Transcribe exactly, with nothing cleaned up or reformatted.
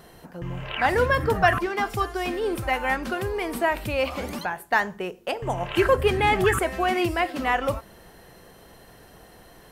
Maluma compartió una foto en Instagram con un mensaje bastante emo. Dijo que nadie se puede imaginarlo